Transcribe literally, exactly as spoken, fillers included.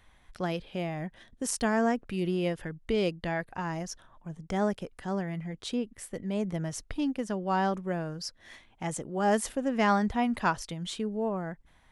light hair, the star-like beauty of her big dark eyes, or the delicate color in her cheeks that made them as pink as a wild rose, as it was for the Valentine costume she wore.